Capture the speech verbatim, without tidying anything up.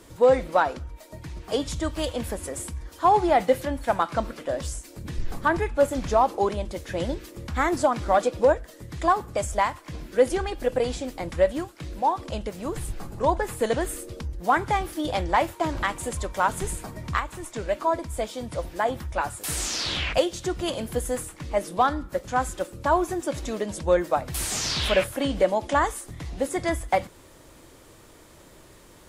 worldwide. H two K Infosys, how we are different from our competitors. one hundred percent job-oriented training, hands-on project work, cloud test lab, resume preparation and review, mock interviews, robust syllabus, one-time fee and lifetime access to classes, access to recorded sessions of live classes. H two K Infosys has won the trust of thousands of students worldwide. For a free demo class, visit us at